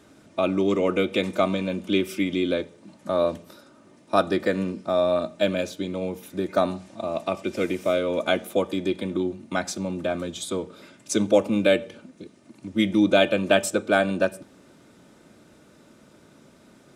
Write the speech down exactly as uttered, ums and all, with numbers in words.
a lower order can come in and play freely, like uh, Hardik and uh, M S. We know if they come uh, after thirty-five or at forty, they can do maximum damage. So it's important that we do that, and that's the plan. And that's